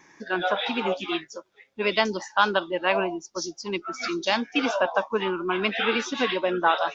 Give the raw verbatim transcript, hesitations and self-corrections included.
transattivi di utilizzo, prevedendo standard e regole di esposizione più stringenti rispetto a quelle normalmente previste per gli open data.